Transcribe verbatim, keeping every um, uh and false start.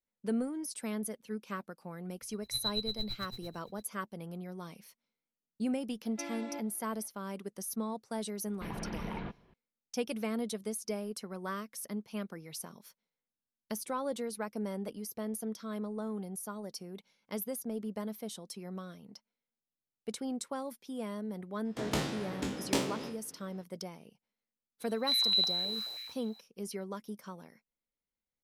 The moon's transit through Capricorn makes you excited and happy about what's happening in your life. You may be content and satisfied with the small pleasures in life today. Take advantage of this day to relax and pamper yourself. Astrologers recommend that you spend some time alone in solitude, as this may be beneficial to your mind. Between twelve p m and one thirty p m is your luckiest time of the day. For the rest of the day, pink is your lucky color.